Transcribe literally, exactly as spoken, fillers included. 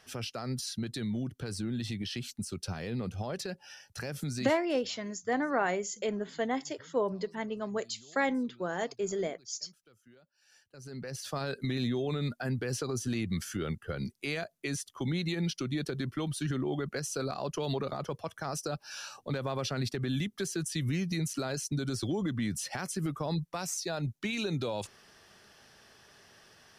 Verstand mit dem Mut, persönliche Geschichten zu teilen. Und heute treffen sich... Variations then arise in the phonetic form depending on which friend word is ellipsed. Dafür, dass im Bestfall Millionen ein besseres Leben führen können. Er ist Comedian, studierter Diplompsychologe, Bestseller-Autor, Moderator, Podcaster und er war wahrscheinlich der beliebteste Zivildienstleistende des Ruhrgebiets. Herzlich willkommen, Bastian Bielendorf.